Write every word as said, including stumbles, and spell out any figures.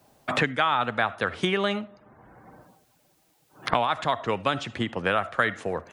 to God about their healing. Oh, I've talked to a bunch of people that I've prayed for,